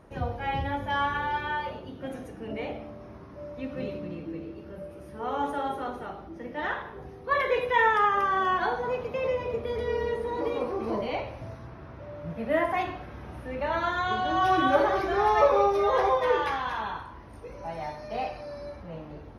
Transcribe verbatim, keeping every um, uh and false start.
おかえりなさい。一個ずつ組んで、ゆっくりゆっくりゆっくり一個ずつ。そうそうそうそう。それからほらできたー。お、できてるできてる。そうです。ここで見てください。すごーい。こうやって上に